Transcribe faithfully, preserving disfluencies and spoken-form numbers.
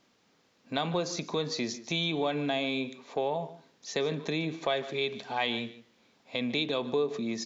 Number Sequence is T one nine four seven three five eight I and date of birth is